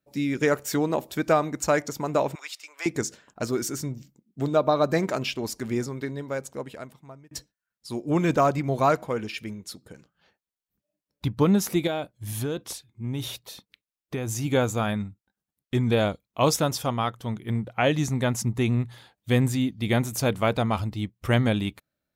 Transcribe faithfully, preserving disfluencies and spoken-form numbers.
die Reaktionen auf Twitter haben gezeigt, dass man da auf dem richtigen Weg ist. Also es ist ein wunderbarer Denkanstoß gewesen und den nehmen wir jetzt, glaube ich, einfach mal mit. So ohne da die Moralkeule schwingen zu können. Die Bundesliga wird nicht der Sieger sein in der Auslandsvermarktung, in all diesen ganzen Dingen, wenn sie die ganze Zeit weitermachen, die Premier League